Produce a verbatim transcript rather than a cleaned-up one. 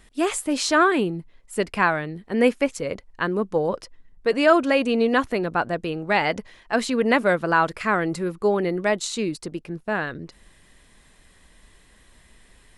Yes, they shine, said Karen, and they fitted, and were bought. But the old lady knew nothing about their being red, else she would never have allowed Karen to have gone in red shoes to be confirmed.